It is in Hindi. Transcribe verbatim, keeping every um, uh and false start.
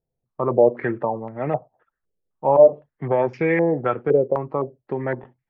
मतलब बहुत खेलता हूँ मैं, है ना? और वैसे घर पे रहता हूँ तब तो मैं